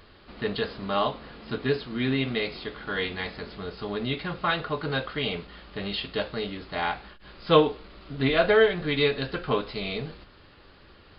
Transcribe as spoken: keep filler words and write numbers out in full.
than just milk. So this really makes your curry nice and smooth. So when you can find coconut cream, then you should definitely use that. So the other ingredient is the protein.